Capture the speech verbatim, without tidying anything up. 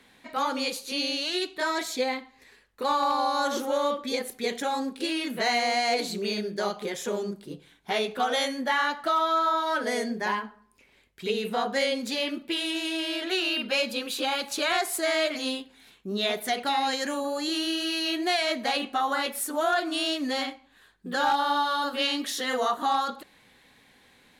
Pomieści to się, kożłupiec pieczonki weźmiem do kieszonki. Hej, kolenda, kolenda, piwo będziem pili, będziem się cieszyli. Nie cekoj ruiny, daj połeć słoniny, do większej ochoty.